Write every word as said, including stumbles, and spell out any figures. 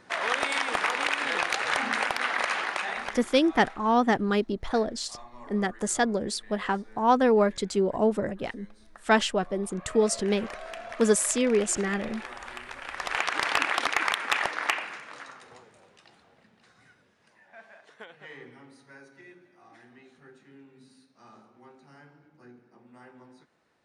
To think that all that might be pillaged, and that the settlers would have all their work to do over again, fresh weapons and tools to make, was a serious matter.